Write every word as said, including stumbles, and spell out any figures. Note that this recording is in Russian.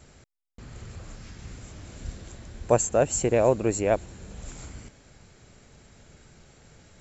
поставь сериал друзья